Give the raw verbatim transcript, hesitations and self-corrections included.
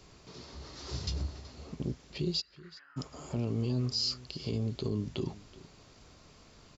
песня армянский дудук.